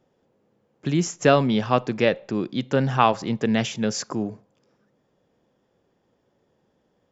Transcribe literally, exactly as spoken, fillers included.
please tell me how to get to EtonHouse International School